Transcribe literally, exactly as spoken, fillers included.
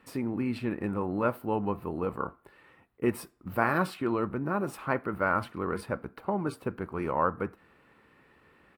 lesion in the left lobe of the liver. It's vascular, but not as hypervascular as hepatomas typically are, but